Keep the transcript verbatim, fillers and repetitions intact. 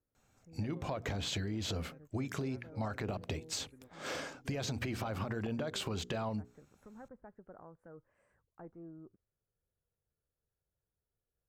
New podcast series of weekly market updates. The S and P five hundred index was down. From her perspective, but also I do